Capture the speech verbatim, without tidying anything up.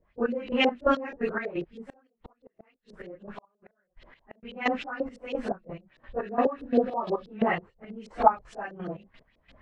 When they began filling up the grave, he suddenly pointed back to it with the fallen bird, and began trying to say something, but no one knew what he meant, and he stopped suddenly.